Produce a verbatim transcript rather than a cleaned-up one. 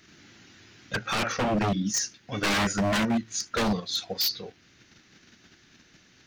Apart from these, there is a married scholars' hostel.